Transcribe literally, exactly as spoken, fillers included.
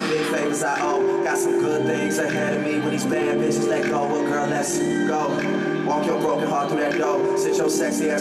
Big favors I owe, got some good things ahead of me. When these bad bitches let go, well girl, let's go. Walk your broken heart through that door, sit your sexy ass